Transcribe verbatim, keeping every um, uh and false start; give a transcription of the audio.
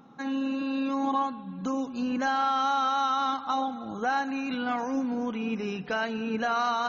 يرد إلى أرذل العمر لكي لا